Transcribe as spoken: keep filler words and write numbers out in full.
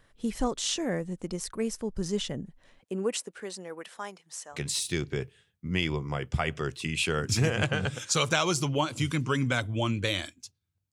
He felt sure that the disgraceful position in which the prisoner would find himself. Fucking stupid. Me with my Piper t-shirts. So if that was the one, if you can bring back one band